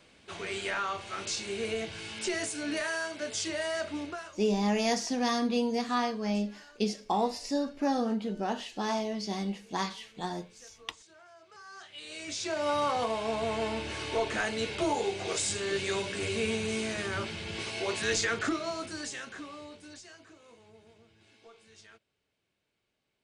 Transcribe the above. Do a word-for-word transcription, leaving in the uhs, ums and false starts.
The area surrounding the highway is also prone to brush fires and flash floods.